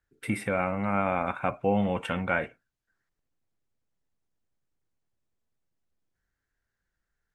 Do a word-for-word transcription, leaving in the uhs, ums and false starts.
si se van a Japón o Shanghái.